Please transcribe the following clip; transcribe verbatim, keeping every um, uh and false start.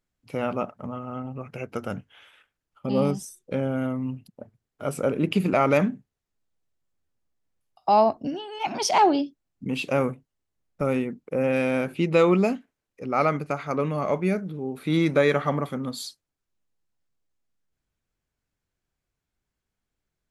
بتاع لا، انا رحت حتة تانية. مم. خلاص. أم... اسأل ليكي في الاعلام. اه م- مش قوي. مش قوي. طيب، آه في دولة العلم بتاعها لونها ابيض وفي دايرة حمراء في النص.